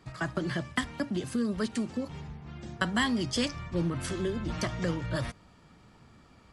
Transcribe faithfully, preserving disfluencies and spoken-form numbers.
thỏa thuận hợp tác cấp địa phương với Trung Quốc và ba người chết gồm một phụ nữ bị chặt đầu ở